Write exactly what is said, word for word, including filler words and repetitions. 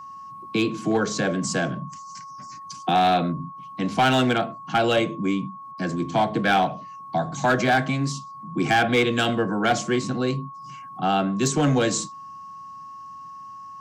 eight four seven seven. Um, and finally, I'm going to highlight, we, as we talked about, our carjackings. We have made a number of arrests recently. Um, this one was